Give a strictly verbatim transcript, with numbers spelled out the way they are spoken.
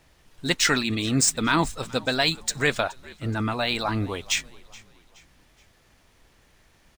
literally means the mouth of the Belait River in the Malay language.